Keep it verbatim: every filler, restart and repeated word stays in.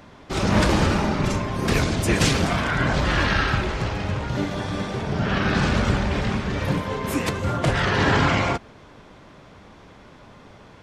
两剑。